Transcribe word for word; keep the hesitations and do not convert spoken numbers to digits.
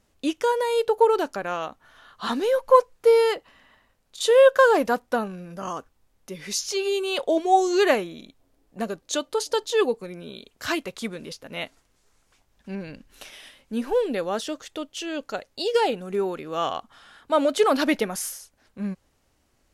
行かないところだから、アメ横って中華街だったんだって不思議に思うぐらい、なんかちょっとした中国に帰った気分でしたね。うん。日本で和食と中華以外の料理は、まあもちろん食べてます。うん。